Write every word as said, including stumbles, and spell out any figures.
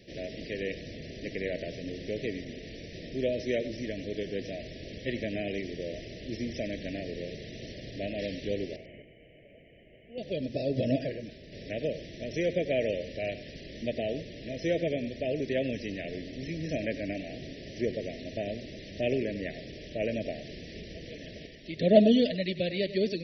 ဒါပြီးခဲ့တဲ့လက်ကလေးကဒါကျွန်တော်ပြောခဲ့ပြီးအခုတော့အစိုးရဦးစီးတာမဟုတ်တဲ့အတွက်ကြောင့်အဲ့ဒီကဏ္ဍလေးကိုတော့ဦးစီးဆောင်တဲ့ကဏ္ဍကိုတော့ဘာမှတော့မပြောလို့ပါဘူးဘယ်မပါဘူးပေါ့နော်အဲ့ဒါမှာဒါပေါ့အစိုးရဘက်ကတော့ဒါမပါဘူးနော်အစိုးရဘက်ကမပါဘူးလို့တရားဝင်ကြေညာပြီးဦးစီးဆောင်တဲ့ကဏ္ဍမှာအစိုးရဘက်ကမပါဘူးပါလို့လည်းမရဘူးပါလည်းမပါဘူးဒီဒေါက်တာမင်းကြီး N L D ပါတီကပြောဆို